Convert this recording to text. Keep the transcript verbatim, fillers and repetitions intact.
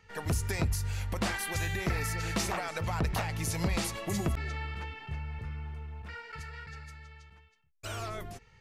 stinks, but that's what it is. Surrounded by the khakis and mints, we move.